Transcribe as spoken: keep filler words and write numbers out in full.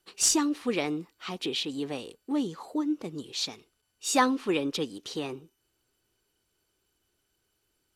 湘夫人还只是一位未婚的女神。湘夫人这一篇